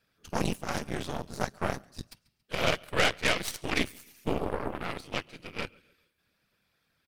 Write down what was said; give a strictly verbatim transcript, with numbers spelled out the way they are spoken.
twenty-five years old, is that correct? Uh, correct, yeah, I was twenty-four when I was elected to the